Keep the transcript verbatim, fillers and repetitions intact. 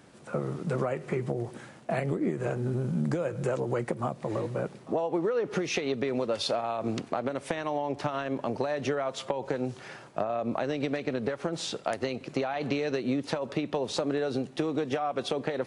uh, the right people angry, then good. That'll wake them up a little bit. Well, we really appreciate you being with us. Um, I've been a fan a long time. I'm glad you're outspoken. Um, I think you're making a difference. I think the idea that you tell people if somebody doesn't do a good job, it's okay to